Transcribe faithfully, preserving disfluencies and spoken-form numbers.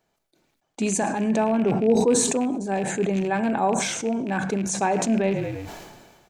Diese andauernde Hochrüstung sei für den langen Aufschwung nach dem Zweiten Weltkrieg